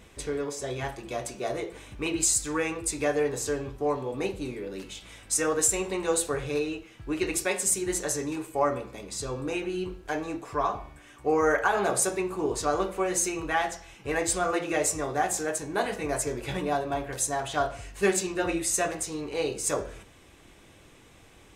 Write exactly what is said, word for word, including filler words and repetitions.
materials that you have to get to get it. Maybe string together in a certain form will make you your leash. So the same thing goes for hay. We could expect to see this as a new farming thing. So maybe a new crop, or I don't know, something cool. So I look forward to seeing that, and I just want to let you guys know that. So that's another thing that's going to be coming out in Minecraft Snapshot thirteen W seventeen A. So